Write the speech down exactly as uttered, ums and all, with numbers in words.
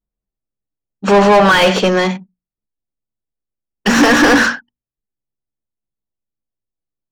Vovô Mike, né?